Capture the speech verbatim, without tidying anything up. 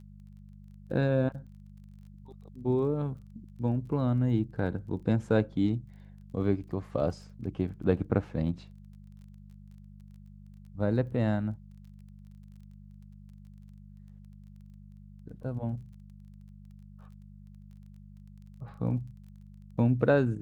É, boa, bom plano aí, cara. Vou pensar aqui, vou ver o que que eu faço daqui, daqui pra frente. Vale a pena. Tá bom. Foi um, foi um prazer.